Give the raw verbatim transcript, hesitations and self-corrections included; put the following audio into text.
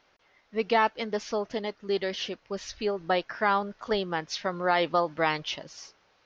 The gap in the Sultanate leadership was filled by crown claimants from rival branches.